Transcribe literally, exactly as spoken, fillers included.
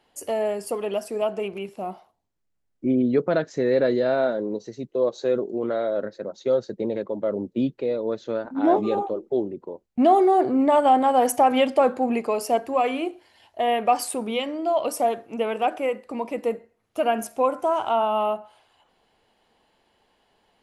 eh, sobre la ciudad de Ibiza. Y yo para acceder allá necesito hacer una reservación, se tiene que comprar un ticket o eso es abierto No, al público. no, no, nada, nada, está abierto al público. O sea, tú ahí eh, vas subiendo, o sea, de verdad que como que te transporta